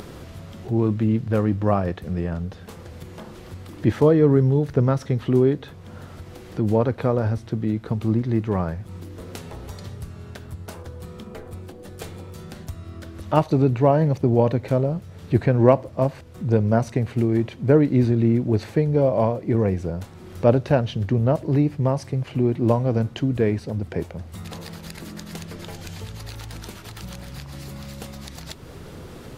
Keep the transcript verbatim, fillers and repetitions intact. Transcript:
who will be very bright in the end. Before you remove the masking fluid, the watercolor has to be completely dry. After the drying of the watercolor, you can rub off the masking fluid very easily with finger or eraser. But attention, do not leave masking fluid longer than two days on the paper.